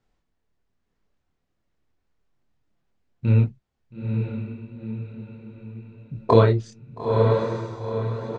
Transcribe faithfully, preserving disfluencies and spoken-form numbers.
مم. كويس.